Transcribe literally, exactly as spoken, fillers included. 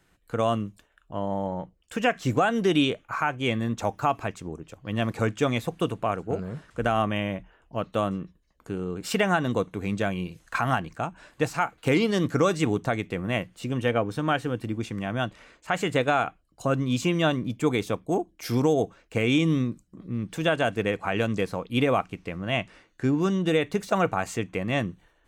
그런 어, 투자 기관들이 하기에는 적합할지 모르죠. 왜냐하면 결정의 속도도 빠르고 네. 그 다음에 어떤 그 실행하는 것도 굉장히 강하니까. 근데 사, 개인은 그러지 못하기 때문에 지금 제가 무슨 말씀을 드리고 싶냐면 사실 제가 건 이십 년 이쪽에 있었고 주로 개인 투자자들에 관련돼서 일해왔기 때문에 그분들의 특성을 봤을 때는